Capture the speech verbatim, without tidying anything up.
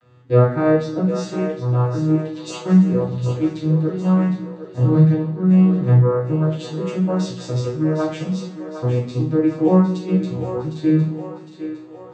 The archives of the estate were not removed to Springfield until eighteen thirty-nine, and Lincoln remained a member of the legislature by successive re-elections from eighteen thirty-four to eighteen forty-two.